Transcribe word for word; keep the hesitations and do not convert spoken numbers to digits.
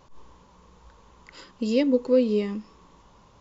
е буква е